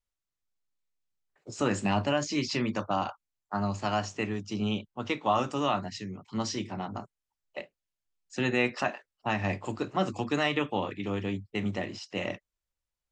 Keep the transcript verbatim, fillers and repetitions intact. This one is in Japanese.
そうですね。新しい趣味とか、あの、探してるうちに、まあ、結構アウトドアな趣味も楽しいかななって。それでか、はいはい、国、まず国内旅行いろいろ行ってみたりして、